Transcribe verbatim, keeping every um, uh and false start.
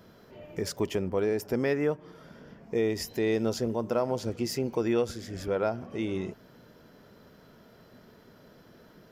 escuchen por este medio. Este, nos encontramos aquí cinco diócesis, ¿verdad? Y